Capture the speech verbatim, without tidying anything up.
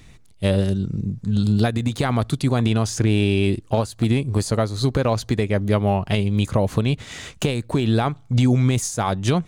Eh, la dedichiamo a tutti quanti i nostri ospiti, in questo caso super ospite che abbiamo ai microfoni, che è quella di un messaggio